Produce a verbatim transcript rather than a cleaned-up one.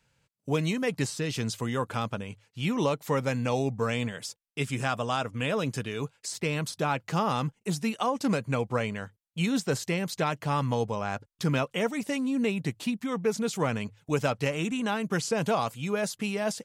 When you make decisions for your company, you look for the no-brainers. If you have a lot of mailing to do, Stamps dot com is the ultimate no-brainer. Use the Stamps dot com mobile app to mail everything you need to keep your business running with up to eighty-nine percent off U S P S